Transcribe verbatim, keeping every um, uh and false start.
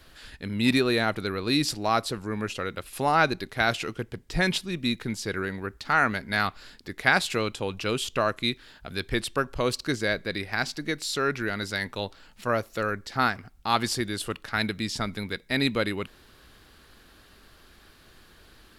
Immediately after the release, lots of rumors started to fly that DeCastro could potentially be considering retirement. Now, DeCastro told Joe Starkey of the Pittsburgh Post-Gazette that he has to get surgery on his ankle for a third time. Obviously, this would kind of be something that anybody would